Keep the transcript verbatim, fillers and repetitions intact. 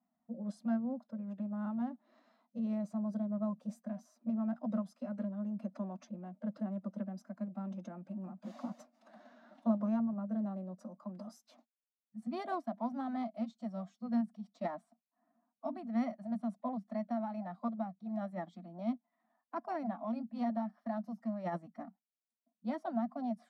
úsmevu, ktorý vždy máme, je samozrejme veľký stres. My máme obrovský adrenalín, keď tlmočíme, preto ja nepotrebujem skakať bungee jumping napríklad. Lebo ja mám adrenalínu celkom dosť. S Vierou sa poznáme ešte zo študentských čias. Obidve sme sa spolu stretávali na chodbách gymnázia v Žiline, ako aj na olympiádach francúzskeho jazyka. Ja som nakoniec v